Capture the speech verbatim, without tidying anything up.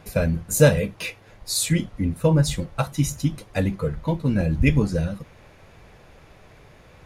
Stéphane Zaech suit une formation artistique à l'École cantonale des beaux-arts.